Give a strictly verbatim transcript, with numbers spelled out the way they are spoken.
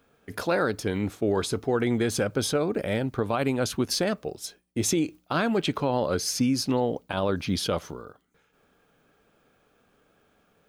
Claritin for supporting this episode and providing us with samples. You see, I'm what you call a seasonal allergy sufferer.